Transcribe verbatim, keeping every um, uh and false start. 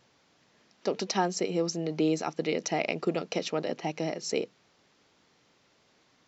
Doctor Tan said he was in a daze after the attack and could not catch what the attacker had said.